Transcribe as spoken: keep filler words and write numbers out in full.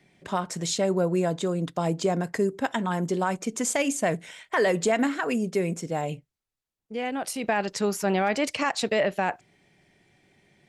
part of the show where we are joined by Gemma Cooper, and I am delighted to say so. Hello, Gemma. How are you doing today? Yeah, not too bad at all, Sonia. I did catch a bit of that